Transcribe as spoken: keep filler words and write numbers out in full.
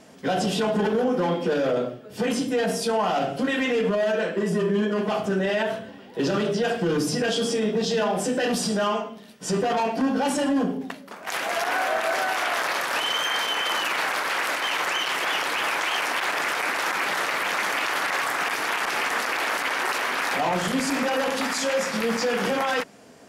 Gratifiant pour nous, donc euh, félicitations à tous les bénévoles, les élus, nos partenaires. Et j'ai envie de dire que si la chaussée des géants c'est hallucinant, c'est avant tout grâce à vous. Alors juste une dernière petite chose qui nous tient vraiment à